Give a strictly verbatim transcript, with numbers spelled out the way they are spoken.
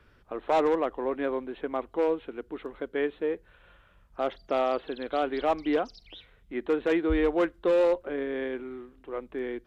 al faro, la colonia donde se marcó, se le puso el G P S hasta Senegal y Gambia, y entonces ha ido y he vuelto eh, durante